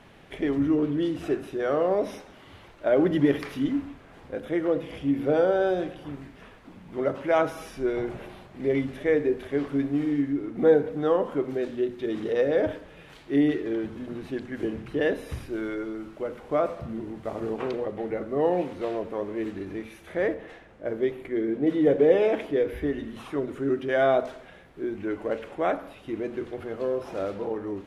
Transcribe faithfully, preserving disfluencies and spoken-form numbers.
crée aujourd'hui cette séance à Udiberti, un très grand écrivain qui, dont la place euh, mériterait d'être reconnue maintenant comme elle l'était hier, et euh, d'une de ses plus belles pièces, euh, Quat'Quat, nous vous parlerons abondamment, vous en entendrez des extraits, avec euh, Nelly Labert qui a fait l'édition de Feuilles au théâtre euh, de Quat'Quat, qui est maître de conférence à Bordeaux